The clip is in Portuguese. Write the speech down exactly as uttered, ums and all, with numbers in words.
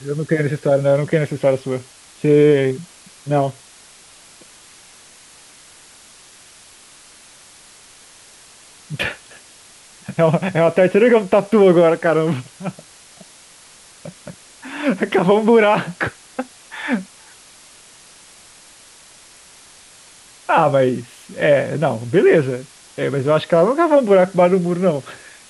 Eu não quero nessa história, não. Eu não quero nessa história sua. Você. Não. É uma, é uma tartaruga ou um tatu agora, caramba. Acabou um buraco. Ah, mas. É, não, beleza. É, mas eu acho que ela não cavou um buraco embaixo do muro, não.